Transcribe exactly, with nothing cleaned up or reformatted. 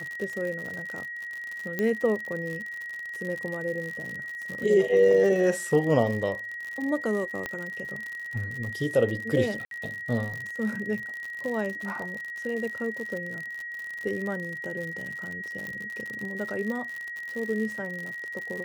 あって、そういうのがなんかその冷凍庫に詰め込まれるみたいな、その売れ残りえー、そうなんだ。ほんまかどうかわからんけど、うん、まあ聞いたらびっくりしでたね。うん。そうで怖い、なんかもうそれで買うことになって今に至るみたいな感じやねんけど、もうだから今ちょうどにさいになったところ